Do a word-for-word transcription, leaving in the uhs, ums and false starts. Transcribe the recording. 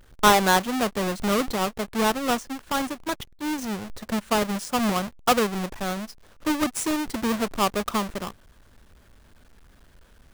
I imagine that there is no doubt that the adolescent finds it much easier to confide in someone other than the parents, who would seem to be her proper confidant.